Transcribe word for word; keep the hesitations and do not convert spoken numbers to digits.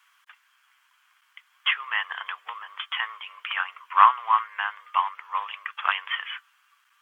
Two men and a woman standing behind brown one man band rolling appliances.